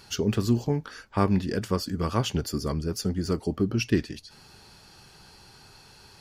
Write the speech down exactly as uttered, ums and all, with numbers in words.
Untersuchungen haben die etwas überraschende Zusammensetzung dieser Gruppe bestätigt.